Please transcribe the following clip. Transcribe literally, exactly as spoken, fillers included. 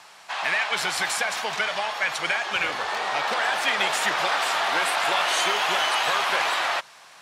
And that was a successful bit of offense with that maneuver. Uh, Corey, that's a unique suplex. Wrist flush suplex. Perfect.